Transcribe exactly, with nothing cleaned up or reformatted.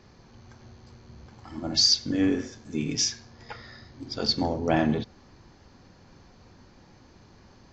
I'm going to smooth these so it's more rounded.